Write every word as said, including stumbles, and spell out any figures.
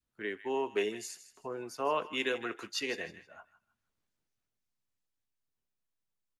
그리고 메인 스폰서 이름을 붙이게 됩니다.